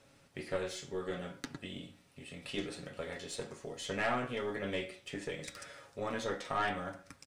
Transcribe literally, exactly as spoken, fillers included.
because we're going to be using keyless image like I just said before. So now in here we're going to make two things. One is our timer,